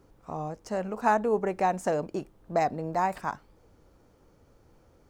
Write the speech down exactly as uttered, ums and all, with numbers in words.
ขอเชิญลูกค้าดูบริการเสริมอีกแบบหนึ่งได้ค่ะ